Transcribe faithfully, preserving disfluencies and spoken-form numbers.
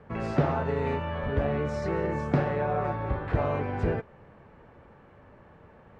Exotic places, they are cultivated.